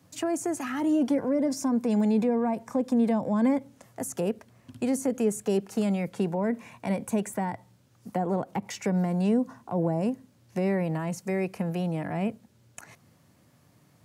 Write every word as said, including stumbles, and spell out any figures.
Choices, how do you get rid of something when you do a right click and you don't want it? Escape. You just hit the escape key on your keyboard and it takes that, that little extra menu away. Very nice, very convenient, right?